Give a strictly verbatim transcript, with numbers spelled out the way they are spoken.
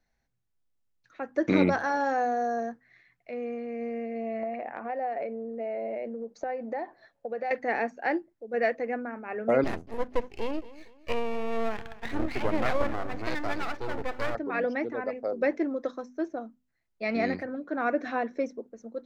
حطيتها امم. بقى آه، على ال- الويب سايت ده، وبدأت أسأل وبدأت أجمع معلومات حلو. أنا غلطت في إيه. آه، أهم انت حاجة جمعت الأول عملتها معلومات إن عن أنا أصلا الشغل جمعت بتاعك معلومات والمشكلة، عن ده حلو. الجروبات المتخصصة. يعني أنا امم. كان ممكن أعرضها على الفيسبوك بس ما كنتش